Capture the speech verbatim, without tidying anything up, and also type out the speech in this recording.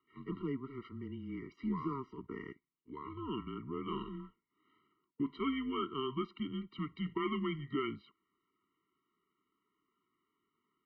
and played with her for many years. He was also bad. Right on, man, right on. Well, tell you what, uh, let's get into it, dude. By the way, you guys,